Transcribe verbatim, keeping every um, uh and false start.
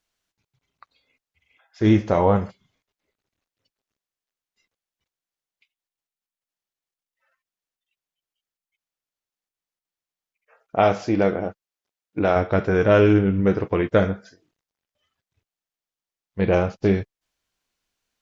Sí, está bueno. Ah, sí, la, la Catedral Metropolitana. Sí. Mira, sí.